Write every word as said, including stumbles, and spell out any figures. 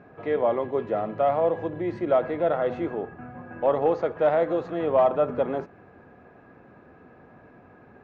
के वालों को जानता है और ख़ुद भी इस इलाके का रहायशी हो, और हो सकता है कि उसने ये वारदात करने